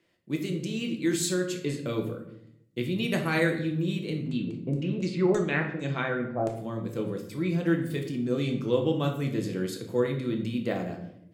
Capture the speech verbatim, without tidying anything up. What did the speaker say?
With Indeed, your search is over. If you need to hire, you need Indeed. Indeed is your matching and hiring platform with over three hundred fifty million global monthly visitors, according to Indeed data.